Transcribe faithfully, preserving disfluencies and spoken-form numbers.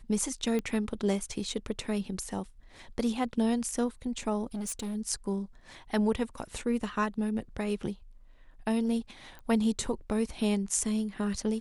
Missus Joe trembled lest he should betray himself, but he had learned self-control in a stern school, and would have got through the hard moment bravely. Only, when he took both hands, saying heartily,